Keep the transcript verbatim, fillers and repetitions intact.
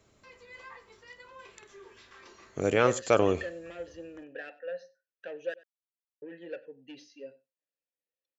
Вариант второй.